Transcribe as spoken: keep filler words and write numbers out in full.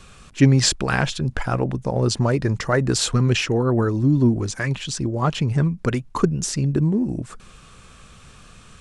Jimmy splashed and paddled with all his might and tried to swim ashore where Lulu was anxiously watching him, but he couldn't seem to move.